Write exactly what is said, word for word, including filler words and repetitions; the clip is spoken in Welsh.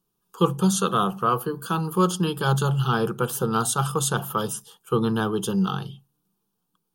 Pwrpas yr arbrawf yw canfod neu gadarnhau'r berthynas achos effaith rhwng y newidynau.